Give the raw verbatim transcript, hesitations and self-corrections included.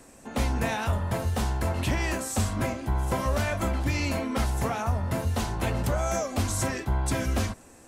Now, kiss me, forever be my Frau. I pose it to the